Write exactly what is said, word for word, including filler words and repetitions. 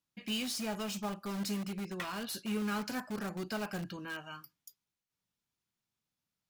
pis hi ha dos balcons individuals i un altre corregut a la cantonada.